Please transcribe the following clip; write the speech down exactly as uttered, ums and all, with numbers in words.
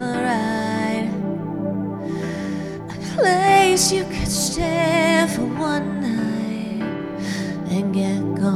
ride, a place you could stay for one night and get gone.